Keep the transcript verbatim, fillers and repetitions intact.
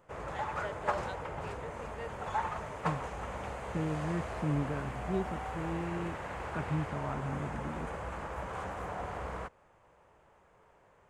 Singer ये सबसे कठिन सवाल है मेरे लिए।